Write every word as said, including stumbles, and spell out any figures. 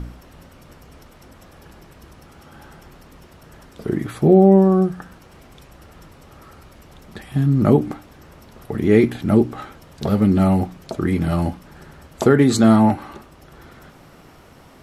thirty-four, ten, nope, forty-eight, nope, eleven, no, three, no, thirties, no,